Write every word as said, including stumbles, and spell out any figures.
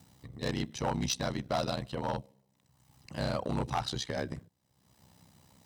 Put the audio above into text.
یعنی شما میشنوید بعدن که ما اونو پخشش کردیم.